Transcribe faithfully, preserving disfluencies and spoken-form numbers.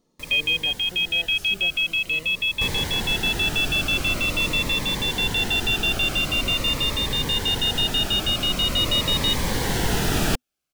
Elle est la première sud-africaine.